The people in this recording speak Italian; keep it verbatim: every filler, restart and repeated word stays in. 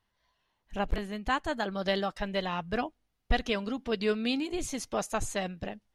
Rappresentata dal modello a candelabro, perché un gruppo di ominidi si sposta sempre.